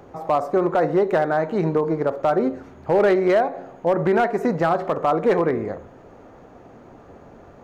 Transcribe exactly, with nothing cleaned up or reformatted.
आसपास के, उनका ये कहना है कि हिंदुओं की गिरफ्तारी हो रही है और बिना किसी जांच पड़ताल के हो रही है।